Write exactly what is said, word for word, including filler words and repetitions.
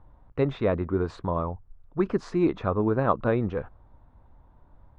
Then she added with a smile, "We could see each other without danger."